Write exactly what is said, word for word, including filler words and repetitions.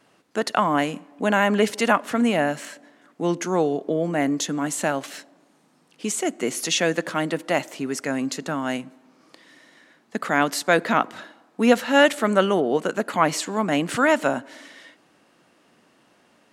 But I, when I am lifted up from the earth, will draw all men to myself." He said this to show the kind of death he was going to die. The crowd spoke up. "We have heard from the law that the Christ will remain forever.